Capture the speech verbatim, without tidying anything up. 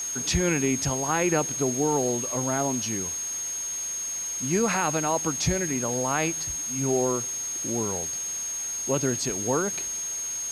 opportunity to light up the world around you. You have an opportunity to light your world, whether it's at work,